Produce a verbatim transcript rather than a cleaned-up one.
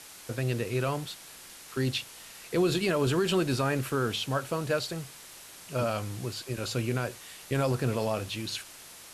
thing into eight ohms for each. It was, you know, it was originally designed for smartphone testing. Um, was, you know, so you're not, you're not looking at a lot of juice